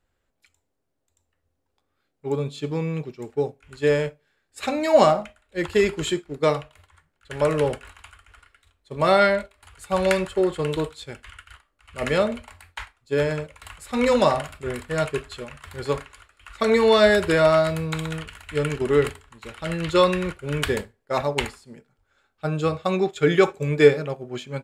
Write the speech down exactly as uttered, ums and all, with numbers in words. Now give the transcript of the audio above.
요거는 지분 구조고, 이제 상용화 엘케이 구십구가 정말로 정말 상온 초전도체라면 이제 상용화를 해야겠죠. 그래서 상용화에 대한 연구를 이제 한전공대가 하고 있습니다. 한전 한국전력공대라고 보시면